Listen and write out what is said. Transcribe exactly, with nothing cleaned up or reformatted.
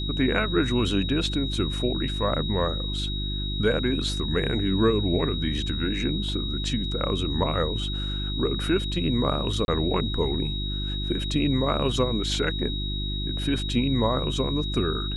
but the average was a distance of forty-five miles. That is, the man who rode one of these divisions of the two thousand miles rode fifteen miles on one pony, fifteen miles on the second, and fifteen miles on the third.